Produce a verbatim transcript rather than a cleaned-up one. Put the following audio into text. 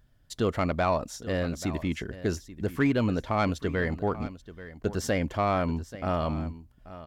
still trying to balance still and see balance the future, because the, the freedom and the time is still very important. But at the same time, um,